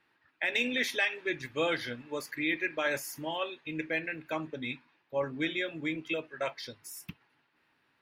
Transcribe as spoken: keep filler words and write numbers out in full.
An English-language version was created by a small, independent company called William Winckler Productions.